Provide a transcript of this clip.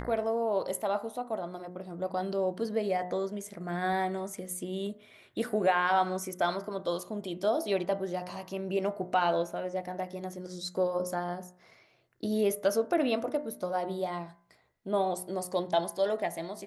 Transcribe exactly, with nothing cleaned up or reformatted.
Recuerdo, estaba justo acordándome, por ejemplo, cuando pues veía a todos mis hermanos y así, y jugábamos y estábamos como todos juntitos, y ahorita pues ya cada quien bien ocupado, ¿sabes? Ya cada quien haciendo sus cosas. Y está súper bien porque pues todavía nos, nos contamos todo lo que hacemos